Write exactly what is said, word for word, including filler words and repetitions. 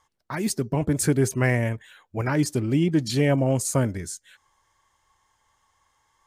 I used to bump into this man when I used to leave the gym on Sundays.